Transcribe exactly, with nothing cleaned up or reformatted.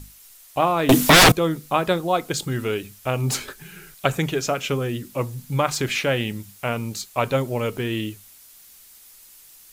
I, I don't I don't like this movie, and I think it's actually a massive shame, and I don't want to be